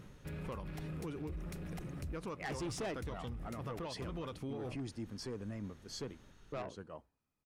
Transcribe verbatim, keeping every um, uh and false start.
för dem. Och, och, jag tror att, as he said, att, jag också, no, att han pratade med båda två. He refused to even say the name of the city years ago.